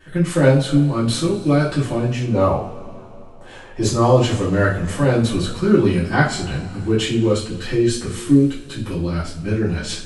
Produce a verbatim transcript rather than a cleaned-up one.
American friends whom I'm so glad to find you know. His knowledge of American friends was clearly an accident of which he was to taste the fruit to the last bitterness.